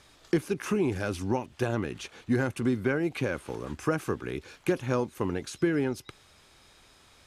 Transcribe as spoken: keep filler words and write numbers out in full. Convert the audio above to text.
If the tree has rot damage, you have to be very careful and preferably get help from an experienced